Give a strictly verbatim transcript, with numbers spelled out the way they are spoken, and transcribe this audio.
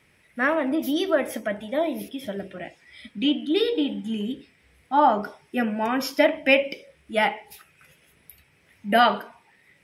நான் வந்து டி வேர்ட்ஸை பற்றி தான் இன்னைக்கு சொல்ல போகிறேன். டிட்லி டிட்லி ஆக் எ மான்ஸ்டர் பெட் எ டாக்.